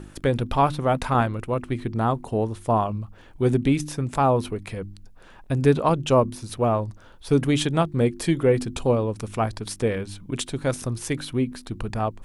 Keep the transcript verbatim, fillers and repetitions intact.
spent a part of our time at what we could now call the farm, where the beasts and fowls were kept, and did odd jobs as well, so that we should not make too great a toil of the flight of stairs, which took us some six weeks to put up.